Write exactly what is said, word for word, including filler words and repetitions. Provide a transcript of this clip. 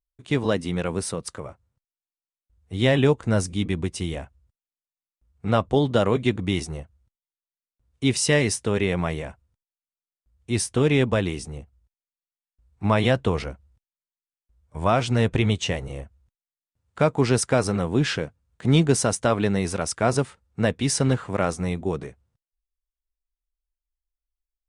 Владимира Высоцкого. Я лег на сгибе бытия, на полдороги к бездне. И вся история моя. История болезни. Моя тоже. Важное примечание. Как уже сказано выше, книга составлена из рассказов, написанных в разные годы.